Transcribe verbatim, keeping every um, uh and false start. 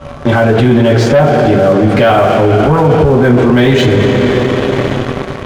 how to do the next step. You know, we've got a world full of information,